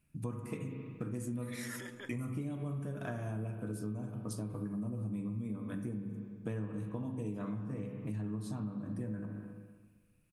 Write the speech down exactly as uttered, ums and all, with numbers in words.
¿Por qué? Porque si no, si no, ¿quién aguanta a las personas? O sea, por lo menos los amigos míos, ¿me entiendes? Pero es como que digamos que es algo sano, ¿me entiendes?